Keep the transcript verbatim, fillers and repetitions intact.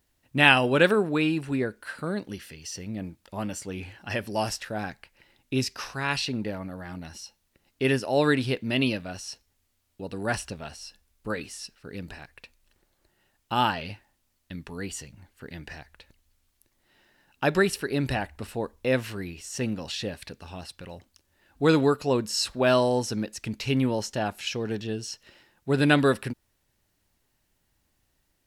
Now, whatever wave we are currently facing, and honestly, I have lost track, is crashing down around us. It has already hit many of us, while the rest of us brace for impact. I am bracing for impact. I brace for impact before every single shift at the hospital, where the workload swells amidst continual staff shortages, where the number of con-